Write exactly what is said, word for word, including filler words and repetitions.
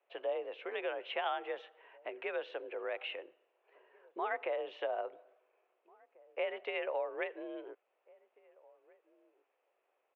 today that's really going to challenge us and give us some direction. Mark has uh, edited or written